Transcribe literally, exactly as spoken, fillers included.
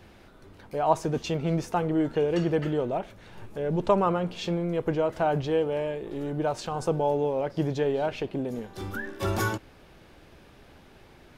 Veya Asya'da Çin, Hindistan gibi ülkelere gidebiliyorlar. Bu tamamen kişinin yapacağı tercihe ve biraz şansa bağlı olarak gideceği yer şekilleniyor.